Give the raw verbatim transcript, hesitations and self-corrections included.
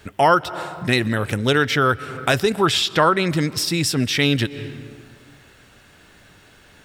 art, Native American literature. I think we're starting to see some changes.